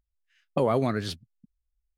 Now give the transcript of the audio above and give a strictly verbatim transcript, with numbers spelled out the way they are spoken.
Oh, I wanna just